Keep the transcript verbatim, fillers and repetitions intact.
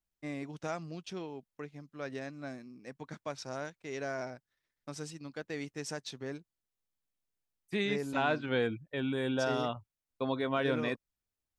Me gustaba mucho, por ejemplo, allá en, la- en épocas pasadas, que era, no sé si nunca te viste Zatch Bell Sí, del, Sashvel, el de sí, la, como que de los, marioneta.